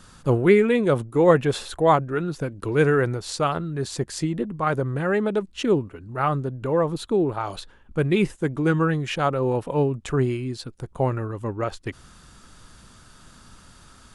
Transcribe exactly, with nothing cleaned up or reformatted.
The wheeling of gorgeous squadrons that glitter in the sun is succeeded by the merriment of children round the door of a schoolhouse, beneath the glimmering shadow of old trees at the corner of a rustic